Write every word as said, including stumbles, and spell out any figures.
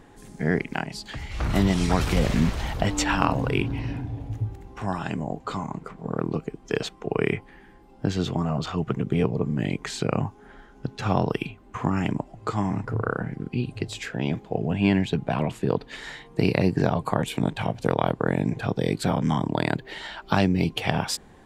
Very nice. And then we're getting a Tali Primal Conqueror. Look at this, boy. This is one I was hoping to be able to make. So, the Tali Primal Conqueror. He gets trampled. When he enters the battlefield, they exile cards from the top of their library until they exile non-land. I may cast